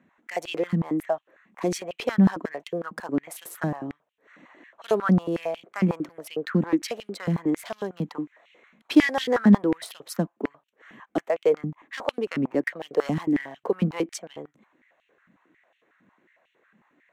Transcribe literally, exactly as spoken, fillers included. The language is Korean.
까지 일을 하면서 간신히 피아노 학원을 등록하곤 했었어요. 호르몬니에 딸린 동생 둘을 책임져야 하는 상황에도 피아노 하나만은 놓을 수 없었고 어떨 때는 학원비가 밀려 그만둬야 하나 고민도 했지만